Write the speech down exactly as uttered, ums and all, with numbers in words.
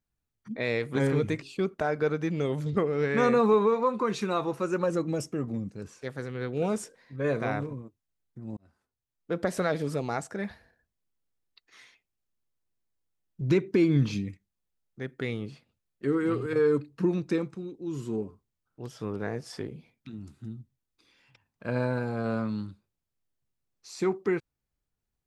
É, por isso que eu vou ter É. que chutar agora de novo. Não, É, não, v- v- vamos continuar. Vou fazer mais algumas perguntas. quer fazer mais algumas? Vé, Tá. vamos. Vamos lá. Meu personagem usa máscara? Depende. Depende. Eu, eu, Hum, eu, por um tempo usou. uso, né? Sei. Uhum. Ahn, seu